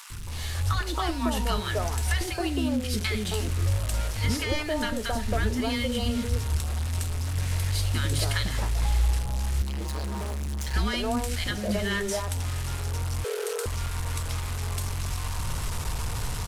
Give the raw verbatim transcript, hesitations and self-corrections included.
Plenty more to go on. First thing we need is energy. This guy that doesn't run to the energy. She gone just kinda. It's annoying, they have to do that.